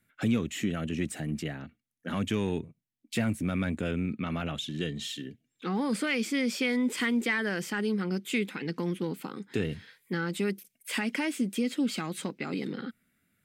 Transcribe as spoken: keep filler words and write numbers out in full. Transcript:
很有趣，然后就去参加，然后就这样子慢慢跟妈妈老师认识。哦，所以是先参加了沙丁庞克剧团的工作坊，对，那就才开始接触小丑表演吗？